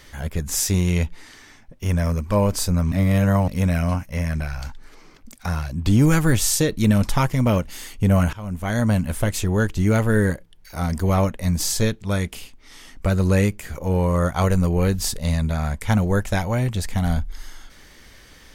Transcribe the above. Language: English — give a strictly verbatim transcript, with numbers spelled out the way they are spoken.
I could see, you know, the boats and the, you know, and uh, uh, do you ever sit, you know, talking about, you know, how environment affects your work? Do you ever uh, go out and sit like by the lake or out in the woods and uh, kind of work that way? Just kind of